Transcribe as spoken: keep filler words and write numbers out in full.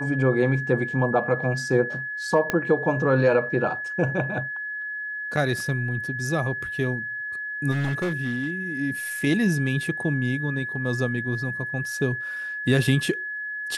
um videogame que teve que mandar para conserto só porque o controle era pirata. Cara, isso é muito bizarro, porque eu n- nunca vi, e felizmente comigo, nem com meus amigos nunca aconteceu. E a gente